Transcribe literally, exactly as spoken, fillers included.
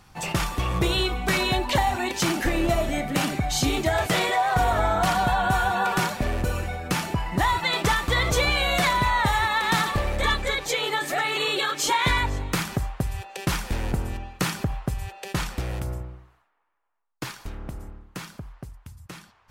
Be free, encouraging creatively. She does it all. Loving Doctor Gina. Doctor Gina's Radio Chat.